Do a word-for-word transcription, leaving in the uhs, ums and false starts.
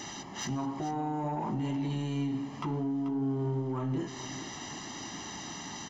Singapore nearly two hundred